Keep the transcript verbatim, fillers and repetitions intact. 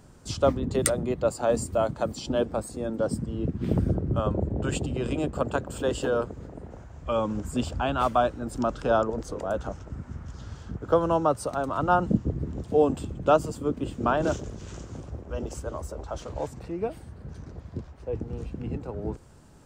Stabilität angeht. Das heißt, da kann es schnell passieren, dass die ähm, durch die geringe Kontaktfläche ähm, sich einarbeiten ins Material und so weiter. Dann kommen wir nochmal zu einem anderen, und das ist wirklich meine, wenn ich es denn aus der Tasche rauskriege, vielleicht nehme ich in die Hinterhose.